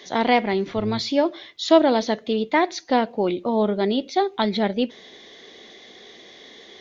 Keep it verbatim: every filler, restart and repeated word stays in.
a rebre informació sobre les activitats que acull o organitza el Jardí.